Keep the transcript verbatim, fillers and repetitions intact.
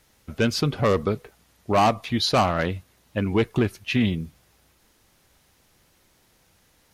Vincent Herbert, Rob Fusari, and Wycliffe Jean.